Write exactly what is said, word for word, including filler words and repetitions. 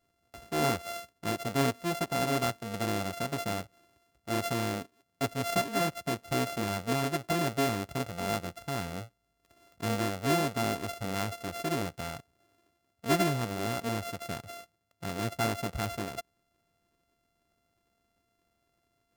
Success. Uh, that's why I'm so passionate.